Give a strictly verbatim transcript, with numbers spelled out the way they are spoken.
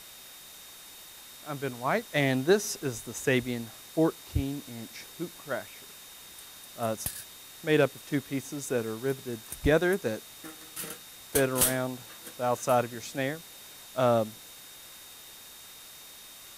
I'm Ben White, and this is the Sabian fourteen inch hoop crasher. Uh, it's made up of two pieces that are riveted together that fit around the outside of your snare. Um,